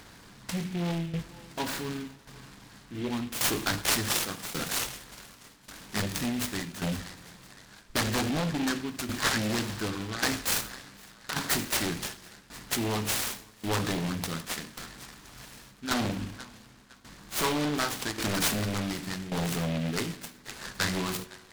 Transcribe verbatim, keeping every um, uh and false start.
People often want to achieve success in things they do, but they've not been able to create the right attitude towards what they want to achieve. Now, someone last week in a senior meeting was on late, and he was